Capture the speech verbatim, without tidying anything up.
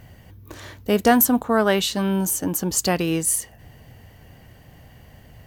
They've done some correlations and some studies